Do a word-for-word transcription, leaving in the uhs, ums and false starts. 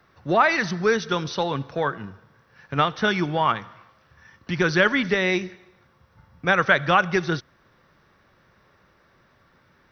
Why is wisdom so important? And I'll tell you why. Because every day, matter of fact, God gives us